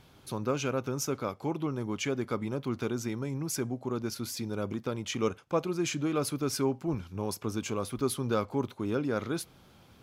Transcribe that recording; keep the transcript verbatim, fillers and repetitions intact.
Sondaje arată însă că acordul negociat de cabinetul Therezei May nu se bucură de susținerea britanicilor. patruzeci și doi la sută se opun, nouăsprezece la sută sunt de acord cu el, iar restul